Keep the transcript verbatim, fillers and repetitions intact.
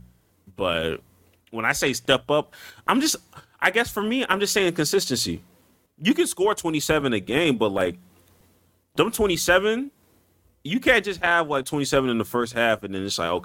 But when I say step up, I'm just, I guess for me, I'm just saying consistency. You can score twenty-seven a game, but like them twenty-seven, you can't just have like twenty-seven in the first half and then it's like,